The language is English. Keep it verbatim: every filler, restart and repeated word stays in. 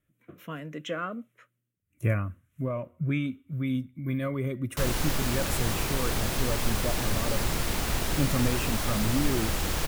find the job. Yeah. Well, we we we know we we try to keep the episode short, and I feel like we've gotten a lot of information from you.